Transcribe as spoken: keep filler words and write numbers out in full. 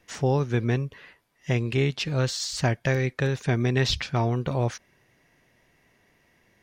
Four women engage a satirical feminist round of